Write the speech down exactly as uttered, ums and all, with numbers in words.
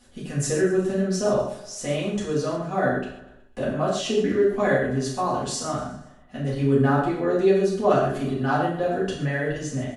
He considered within himself, saying to his own heart, that much should be required of his father's son, and that he would not be worthy of his blood if he did not endeavor to merit his name.